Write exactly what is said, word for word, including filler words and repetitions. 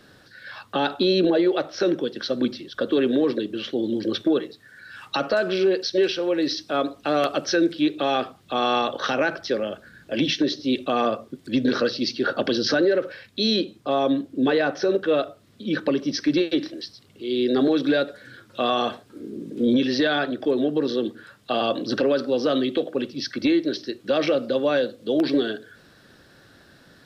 а, и мою оценку этих событий, с которой можно и, безусловно, нужно спорить. А также смешивались а, а, оценки а, а, характера, личности а, видных российских оппозиционеров и а, моя оценка их политической деятельности. И, на мой взгляд, а, нельзя никоим образом а, закрывать глаза на итог политической деятельности, даже отдавая должное